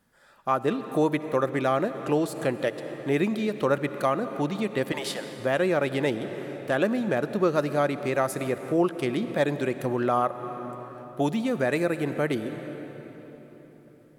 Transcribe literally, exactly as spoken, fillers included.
அதில் கோவிட் தொடர்பிலான close contact நெருங்கிய தொடர்பிற்கான புதிய டெஃபினிஷன் வரையறையினை தலைமை மருத்துவ அதிகாரி பேராசிரியர் போல் கெலி பரிந்துரைக்க உள்ளார். புதிய வரையறையின்படி